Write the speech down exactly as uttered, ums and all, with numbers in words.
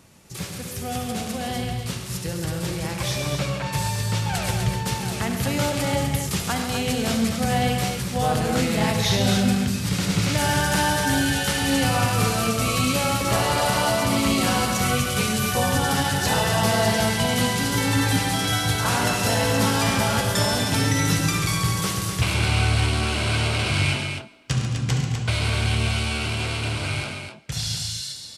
Thrown away, still no reaction. And for your lips, I kneel and pray. What a reaction. Love me, I will be your love me. I'll take you for my darling. I'll sell my heart for you.